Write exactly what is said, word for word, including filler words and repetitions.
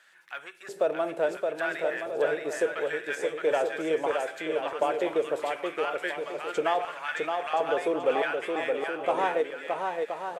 अभी इस पर मंथन पर मंथन वही इससे वही इससे के राष्ट्रीय राष्ट्रीय पार्टी के पार्टी के चुनाव चुनाव आप रसूल बलिया रसूल बलिया कहा है कहा है कहा